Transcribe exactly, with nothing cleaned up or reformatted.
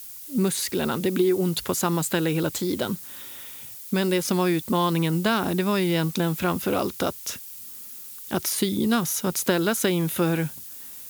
musklerna. Det blir ju ont på samma ställe hela tiden. Men det som var utmaningen där, det var ju egentligen framförallt att, att synas och att ställa sig inför